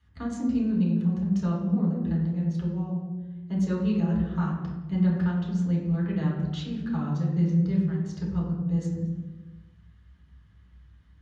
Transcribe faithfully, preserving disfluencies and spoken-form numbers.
Constantine Levine felt himself morally pinned against a wall, and so he got hot and unconsciously blurted out the chief cause of his indifference to public business.